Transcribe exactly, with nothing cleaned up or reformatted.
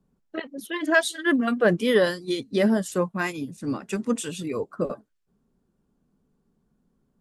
对，所以他是日本本地人也也很受欢迎，是吗？就不只是游客。